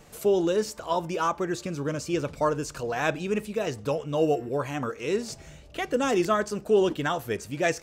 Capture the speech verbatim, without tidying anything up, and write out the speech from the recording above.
full list of the operator skins we're going to see as a part of this collab. Even if you guys don't know what Warhammer is, can't deny these aren't some cool looking outfits. If you guys